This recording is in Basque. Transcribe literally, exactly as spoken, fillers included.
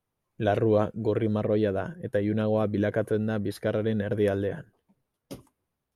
Larrua gorri-marroia da eta ilunagoa bilakatzen da bizkarraren erdialdean.